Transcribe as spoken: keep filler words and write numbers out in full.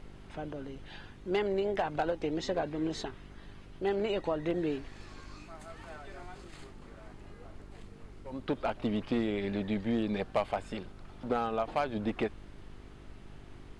fadole même ninga balote monsieur ka dum san même ni école dembe. Comme toute activité, le début n'est pas facile. Dans la phase de déquête,